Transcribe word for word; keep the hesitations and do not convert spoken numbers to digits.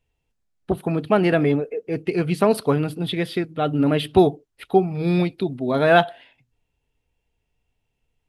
Pô, ficou muito maneira mesmo. Eu, eu, te- eu vi só uns cortes, não, não cheguei a assistir do lado não, mas, pô, ficou muito boa. A galera